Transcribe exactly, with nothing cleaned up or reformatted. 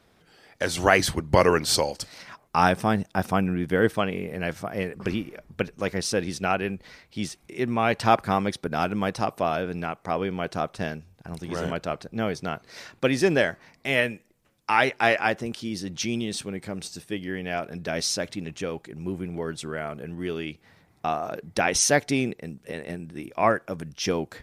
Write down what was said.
as rice with butter and salt. I find I find him to be very funny, and I find, but he, but like I said, he's not in. He's in my top comics, but not in my top five, and not probably in my top ten. I don't think he's right. in my top ten. No, he's not. But he's in there, and I, I, I think he's a genius when it comes to figuring out and dissecting a joke and moving words around and really uh, dissecting and, and and the art of a joke